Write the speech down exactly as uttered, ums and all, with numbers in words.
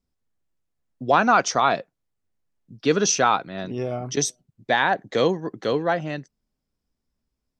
why not try it? Give it a shot, man. Yeah. Just bat, go go right hand.